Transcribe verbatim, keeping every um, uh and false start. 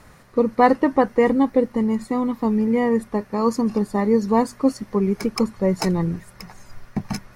Por parte paterna pertenece a una familia de destacados empresarios vascos y políticos tradicionalistas.